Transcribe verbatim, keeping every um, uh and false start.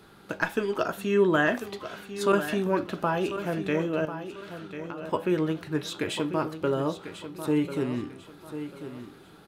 But I think we've got a few left, a few so left. if you want to buy it, so you can do. Um, buy it, you can do. I'll put the link in the description box below, so you can, so you can